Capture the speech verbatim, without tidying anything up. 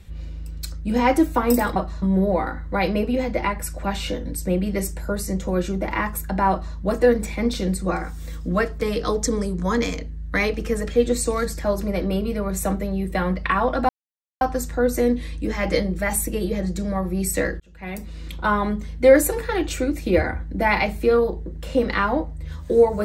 You had to find out more, right? Maybe you had to ask questions. Maybe this person towards you, to ask about what their intentions were, what they ultimately wanted, right? Because the Page of Swords tells me that maybe there was something you found out about this person. You had to investigate, you had to do more research, okay? Um, there is some kind of truth here that I feel came out or was